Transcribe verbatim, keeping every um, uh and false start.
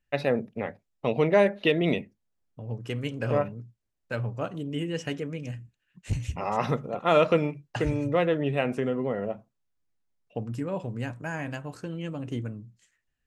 ใช่ใช่หนักของคุณก็เกมมิ่งนี่ของผมเกมมิ่งแต่ผมใช่ปะแต่ผมก็ยินดีที่จะใช้เกมมิ่งไง อ๋อแล้วอ้าวแล้วคุณคุณว่าจะมีแผนซื้อโน้ตบุ๊กใหม่ไหมล่ะผมคิดว่าผมอยากได้นะเพราะเครื่องเนี้ยบางทีมัน